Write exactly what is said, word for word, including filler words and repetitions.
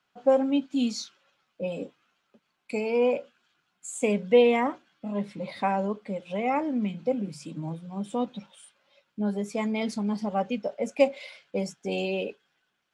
permitir eh, que se vea reflejado que realmente lo hicimos nosotros. Nos decía Nelson hace ratito, es que este,